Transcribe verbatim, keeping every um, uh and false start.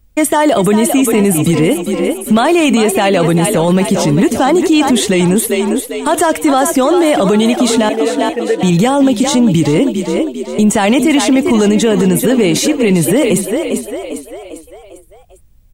D S L abonesiyseniz biri, Smiley D S L abonesi olmak için lütfen ikiyi tuşlayınız. Hat aktivasyon ve abonelik işlemleri bilgi almak için biri, internet erişimi kullanıcı adınızı ve şifrenizi